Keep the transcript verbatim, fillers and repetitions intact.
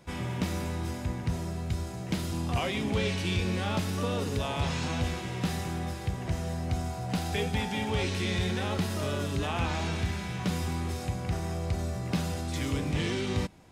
Are you waking up alive? Baby, be waking up alive.